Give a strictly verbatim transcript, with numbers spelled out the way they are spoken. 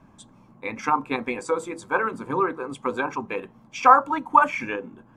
And Trump Campaign Associates, veterans of Hillary Clinton's presidential bid, sharply questioned